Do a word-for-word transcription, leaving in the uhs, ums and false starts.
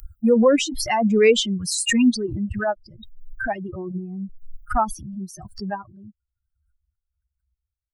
"Your worship's adjuration was strangely interrupted," cried the old man, crossing himself devoutly.